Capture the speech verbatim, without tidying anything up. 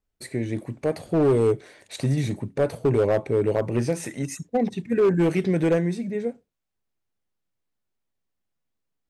Parce que j'écoute pas trop, euh, je t'ai dit, j'écoute pas trop le rap, euh, le rap brésilien. C'est c'est quoi un petit peu le, le rythme de la musique déjà?